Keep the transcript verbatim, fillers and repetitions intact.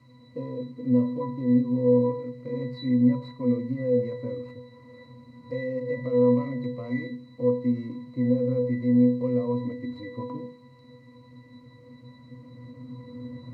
ε, να πω και λίγο έτσι μια ψυχολογία ενδιαφέρουσα. Ε, επαναλαμβάνω και πάλι ότι την έδρα τη δίνει ο λαός με την ψήφο του.